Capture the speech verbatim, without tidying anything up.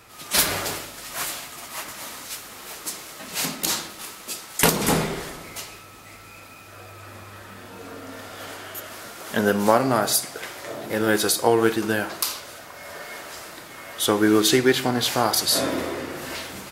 And the modernized elevator is already there. So we will see which one is fastest.